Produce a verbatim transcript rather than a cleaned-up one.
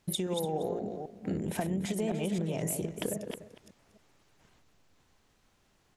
就嗯，反正之间也没什么联系，对。